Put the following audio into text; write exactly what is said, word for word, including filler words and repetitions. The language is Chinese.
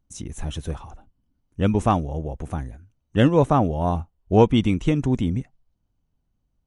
己才是最好的。人不犯我，我不犯人；人若犯我，我必定天诛地灭。